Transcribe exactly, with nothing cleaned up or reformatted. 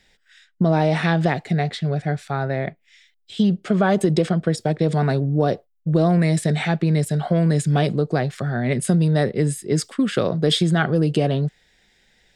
Malaya have that connection with her father. He provides a different perspective on like what wellness and happiness and wholeness might look like for her. And it's something that is is crucial that she's not really getting.